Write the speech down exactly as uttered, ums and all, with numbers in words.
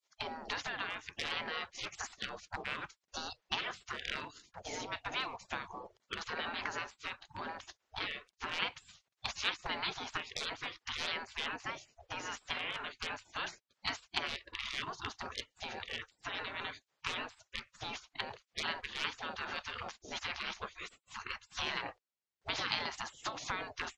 In Düsseldorf eine Flixbus aufgebaut, die erste auch, die sich mit Bewegungsstörungen auseinandergesetzt hat. Und ja, bereits, ich zeig's mir nicht, ich sag zwanzig dreiundzwanzig, dieses Jahr, nachdem es ist, ist er raus aus dem aktiven Arztsein, aber noch ganz aktiv in vielen Bereichen, und da wird er uns sicher gleich noch was zu erzählen. Michael, es ist so schön, dass